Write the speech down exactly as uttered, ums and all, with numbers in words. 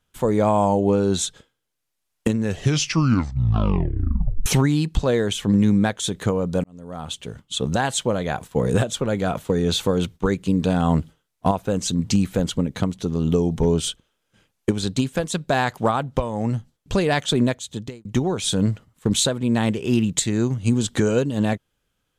for y'all was in the history of three players from New Mexico have been on the roster. So that's what I got for you. That's what I got for you as far as breaking down offense and defense when it comes to the Lobos. It was a defensive back, Rod Bone, played actually next to Dave Duerson from seventy-nine to eighty-two. He was good, and